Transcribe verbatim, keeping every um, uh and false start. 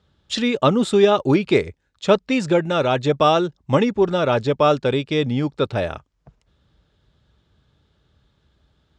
શ્રી અનુસુયા ઉઇકે છત્તીસગઢના રાજ્યપાલ, મણિપુરના રાજ્યપાલ તરીકે નિયુક્ત થયા.